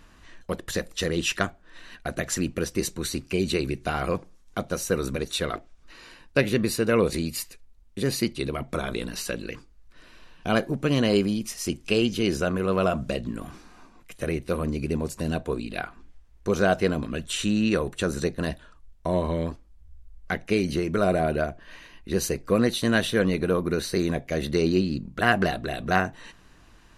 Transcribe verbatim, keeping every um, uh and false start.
od předvčerejška a tak svý prsty z pusy K J vytáhl a ta se rozbrečela. Takže by se dalo říct, že si ti dva právě nesedli. Ale úplně nejvíc si K J zamilovala Bednu, který toho nikdy moc nenapovídá. Pořád jenom mlčí a občas řekne oho. A K J byla ráda, že se konečně našel někdo, kdo se jí na každé její blá, blá, blá, blá